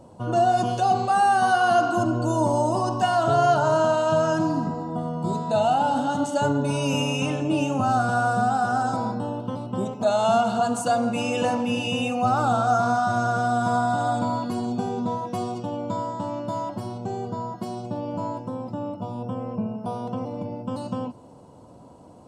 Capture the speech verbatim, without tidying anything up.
Betapa agun ku tahan, ku tahan sambil miwang, ku tahan sambil miwang.